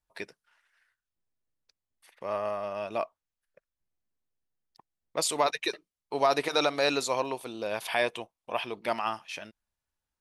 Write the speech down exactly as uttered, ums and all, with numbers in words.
كده. فلا. بس وبعد كده وبعد كده لما ايه اللي ظهر له في ال- في حياته، وراح له الجامعة عشان